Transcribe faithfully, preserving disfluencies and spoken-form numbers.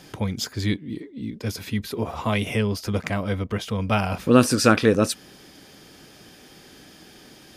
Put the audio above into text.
points because you, you, you, there's a few sort of high hills to look out over Bristol and Bath. Well, that's exactly it. That's